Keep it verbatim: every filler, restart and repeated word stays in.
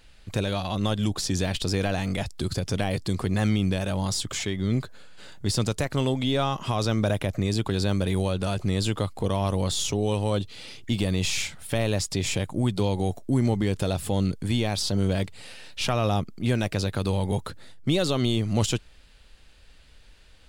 tényleg a, a nagy luxizást azért elengedtük, tehát rájöttünk, hogy nem mindenre van szükségünk. Viszont a technológia, ha az embereket nézzük, vagy az emberi oldalt nézzük, akkor arról szól, hogy igenis fejlesztések, új dolgok, új mobiltelefon, vé er szemüveg, salala, jönnek ezek a dolgok. Mi az, ami most, hogy